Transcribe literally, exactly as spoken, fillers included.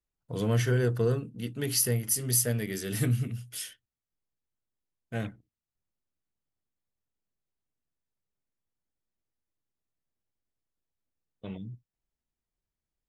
O zaman şöyle yapalım. Gitmek isteyen gitsin, biz seninle gezelim. Heh. Tamam.